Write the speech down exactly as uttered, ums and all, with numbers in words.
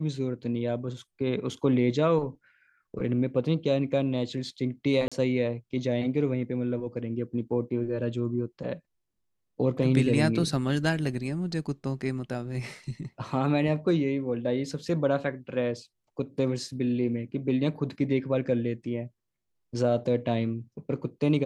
भी जरूरत नहीं है, आप बस उसके उसको ले जाओ। और इनमें पता नहीं क्या इनका नेचुरल इंस्टिंक्ट ही ऐसा ही है कि जाएंगे और वहीं पे मतलब वो करेंगे अपनी पोटी वगैरह जो भी होता है, और कहीं नहीं बिल्लियां तो जाएंगी। समझदार लग रही हैं मुझे कुत्तों के मुताबिक। हाँ मैंने आपको यही बोला, ये सबसे बड़ा फैक्टर है इस कुत्ते वर्सेस बिल्ली में, कि बिल्लियां खुद की देखभाल कर लेती हैं ज्यादातर टाइम, पर कुत्ते नहीं